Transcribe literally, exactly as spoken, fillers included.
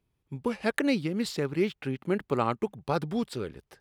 بہٕ ہیٚکہٕ نہٕ ییمہ سیوریج ٹریٹمنٹ پلانٹُک بدبو ژٲلِتھ۔